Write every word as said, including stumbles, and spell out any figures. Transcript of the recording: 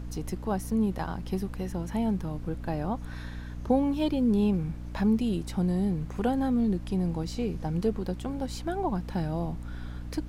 이제 듣고 왔습니다. 계속해서 사연 더 볼까요? 봉혜리님, 밤디, 저는 불안함을 느끼는 것이 남들보다 좀 더 심한 것 같아요.